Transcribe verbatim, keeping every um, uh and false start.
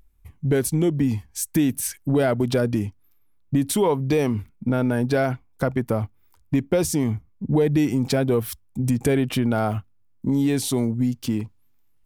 but no be state where Abuja dey. The two of them na Naija capital. The person where they in charge of the territory na Nyesom Wike.